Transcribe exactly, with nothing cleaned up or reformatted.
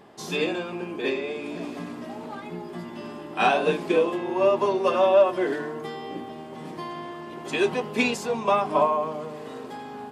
Cinnamon Bay. I let go of a lover, took a piece of my heart.